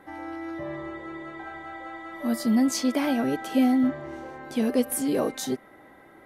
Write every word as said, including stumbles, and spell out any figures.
我只能期待有一天有一个自由之